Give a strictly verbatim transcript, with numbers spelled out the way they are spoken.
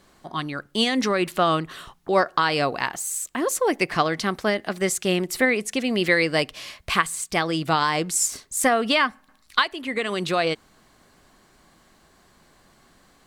on your Android phone or iOS. I also like the color template of this game. It's very, it's giving me very like pastel-y vibes. So yeah, I think you're going to enjoy it.